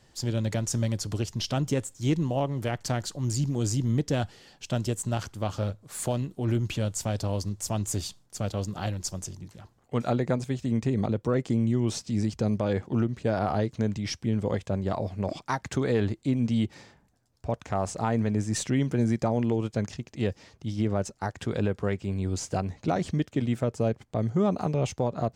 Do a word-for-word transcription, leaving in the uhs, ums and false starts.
ist wieder eine ganze Menge zu berichten. Stand jetzt jeden Morgen werktags um sieben Uhr sieben mit der Stand jetzt Nachtwache von Olympia zwanzig zwanzig, zwanzig einundzwanzig. Ja. Und alle ganz wichtigen Themen, alle Breaking News, die sich dann bei Olympia ereignen, die spielen wir euch dann ja auch noch aktuell in die Podcasts ein. Wenn ihr sie streamt, wenn ihr sie downloadet, dann kriegt ihr die jeweils aktuelle Breaking News dann gleich mitgeliefert. Seid beim Hören anderer Sportarten